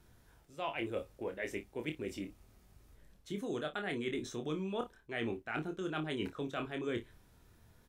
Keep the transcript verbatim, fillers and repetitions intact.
do ảnh hưởng của đại dịch Covid mười chín. Chính phủ đã ban hành Nghị định số bốn mươi mốt ngày tám tháng tư năm hai nghìn không trăm hai mươi